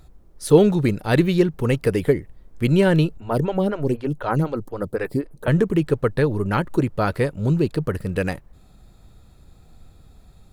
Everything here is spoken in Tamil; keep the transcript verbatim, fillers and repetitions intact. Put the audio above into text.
சோங்குவின் அறிவியல் புனைகதைகள் விஞ்ஞானி மர்மமான முறையில் காணாமல் போன பிறகு கண்டுபிடிக்கப்பட்ட ஒரு நாட்குறிப்பாக முன்வைக்கப்படுகின்றன.